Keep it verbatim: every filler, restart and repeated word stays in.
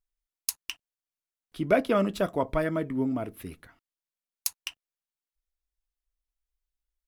Kibaki manochako apaya maduong' mar Thika.